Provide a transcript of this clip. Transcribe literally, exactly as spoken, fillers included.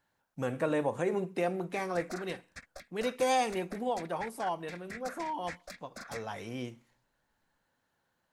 เหมือนกันเลยบอกเฮ้ยมึงเตรียมมึงแกล้งอะไรกูปะเนี่ยไม่ได้แกล้งเนี่ยกูเพิ่งออกมาจากห้องสอบเนี่ยทำไมมึงมาสอบบอกอะไร